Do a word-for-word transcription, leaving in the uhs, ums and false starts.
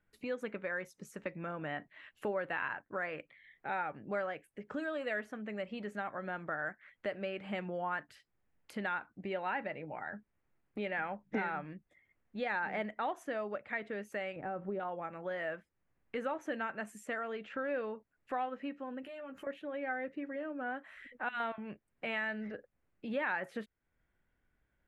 feels like a very specific moment for that, right? Um, where like clearly there's something that he does not remember that made him want to not be alive anymore, you know? Yeah. Um, yeah. yeah. And also what Kaito is saying of we all want to live is also not necessarily true for all the people in the game, unfortunately. R I P Ryoma. Um, and yeah, it's just